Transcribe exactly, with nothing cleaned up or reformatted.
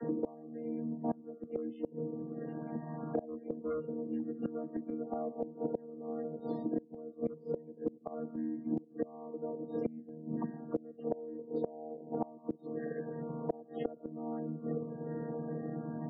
Chapter nine.